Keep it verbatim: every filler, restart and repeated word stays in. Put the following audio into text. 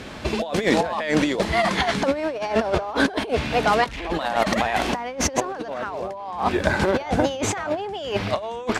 哇 ，Miri 真係輕啲喎。Miri 輕好多。你講咩？唔係啊，唔係啊。但係你要小心佢個頭喎。一二三 ，Miri。O